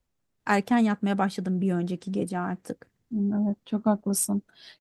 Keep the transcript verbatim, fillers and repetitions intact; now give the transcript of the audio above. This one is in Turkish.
Erken yatmaya başladım bir önceki gece artık. Evet, çok haklısın.